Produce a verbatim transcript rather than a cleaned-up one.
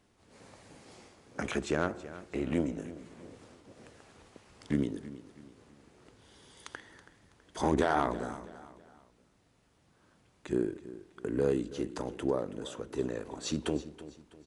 Un chrétien est lumineux. Lumineux. Prends garde que l'œil qui est en toi ne soit ténèbres. Si ton